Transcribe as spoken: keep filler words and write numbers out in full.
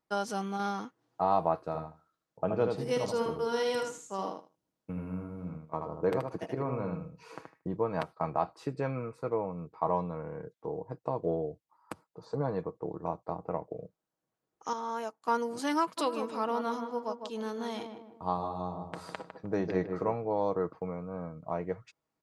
나잖아. 아, 맞아. 완전 그게 좀 체인점프. 의외였어. 음, 맞아. 내가 듣기로는 이번에 약간 나치즘스러운 발언을 또 했다고 또 수면 위로 또 올라왔다 하더라고. 아, 약간 우생학적인 발언을 한 것 같기는 해. 아, 근데 이제 그런 거를 보면은, 아, 이게